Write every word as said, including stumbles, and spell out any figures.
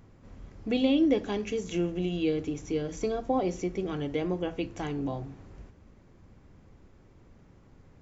belaying the country's Jubilee Year this year Singapore is sitting on a demographic time bomb